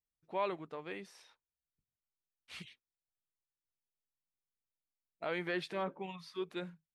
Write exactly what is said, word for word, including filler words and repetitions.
Psicólogo, talvez? Ao invés de ter uma consulta.